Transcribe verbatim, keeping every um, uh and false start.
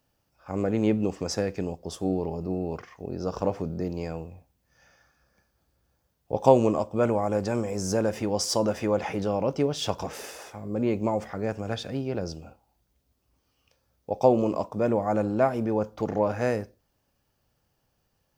عمالين يبنوا في مساكن وقصور ودور ويزخرفوا الدنيا و... وقوم أقبلوا على جمع الزلف والصدف والحجارة والشقف، عمالين يجمعوا في حاجات ملاش أي لازمة. وقوم أقبلوا على اللعب والترهات